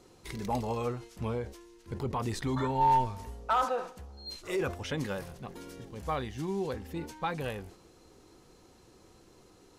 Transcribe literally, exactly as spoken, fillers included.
Écris des banderoles, ouais. Elle prépare des slogans. Un, deux. Et la prochaine grève. Non, elle prépare les jours, elle fait pas grève.